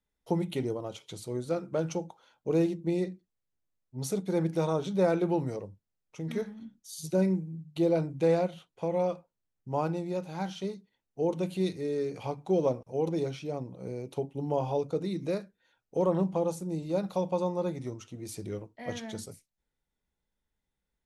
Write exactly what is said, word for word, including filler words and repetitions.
komik geliyor bana açıkçası. O yüzden ben çok oraya gitmeyi Mısır piramitleri harici değerli bulmuyorum. Çünkü Hmm. sizden gelen değer, para, maneviyat her şey oradaki e, hakkı olan, orada yaşayan e, topluma, halka değil de oranın parasını yiyen kalpazanlara gidiyormuş gibi hissediyorum açıkçası. Evet.